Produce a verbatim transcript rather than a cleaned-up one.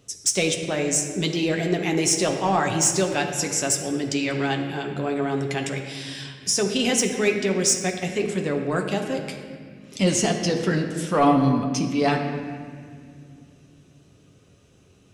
stage plays, Medea in them, and they still are. He's still got a successful Medea run uh, going around the country. So he has a great deal of respect, I think, for their work ethic. Is that different from T V act?